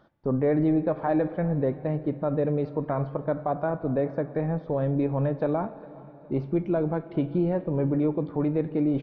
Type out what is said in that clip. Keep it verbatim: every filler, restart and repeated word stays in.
तो डेढ़ G B का फाइल है फ्रेंड, देखते हैं कितना देर में इसको ट्रांसफ़र कर पाता है। तो देख सकते हैं सौ एम बी होने चला, स्पीड लगभग ठीक ही है। तो मैं वीडियो को थोड़ी देर के लिए